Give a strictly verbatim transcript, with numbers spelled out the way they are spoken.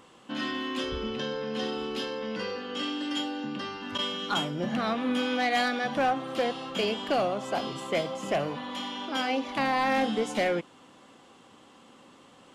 I'm Muhammad, I'm a prophet because I said so. I have this heritage.